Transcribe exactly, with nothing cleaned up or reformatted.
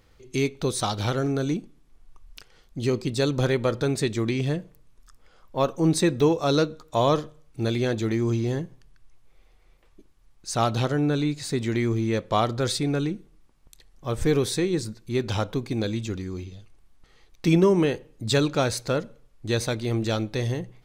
एक तो साधारण नली जो कि जल भरे बर्तन से जुड़ी है और उनसे दो अलग और नलियां जुड़ी हुई हैं। साधारण नली से जुड़ी हुई है पारदर्शी नली और फिर उससे इस ये धातु की नली जुड़ी हुई है। तीनों में जल का स्तर जैसा कि हम जानते हैं